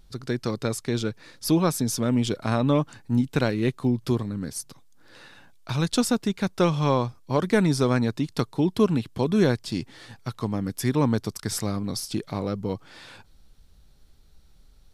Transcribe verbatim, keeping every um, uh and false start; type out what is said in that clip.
k tejto otázke, že súhlasím s vami, že áno, Nitra je kultúrne mesto. Ale čo sa týka toho organizovania týchto kultúrnych podujatí, ako máme cyrilometodské slávnosti alebo